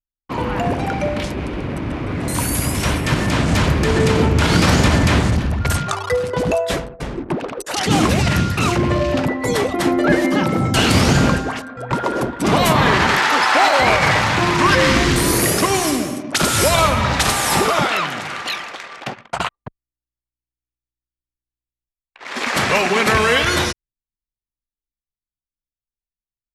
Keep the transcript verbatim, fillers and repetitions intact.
The winner is...